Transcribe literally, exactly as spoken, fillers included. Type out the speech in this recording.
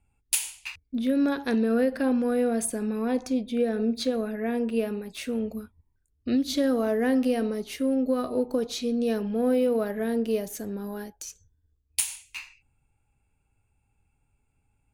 Juma ameweka moyo wa samawati juu ya mche wa rangi ya machungwa. Mche wa rangi ya machungwa uko chini ya moyo wa rangi ya samawati.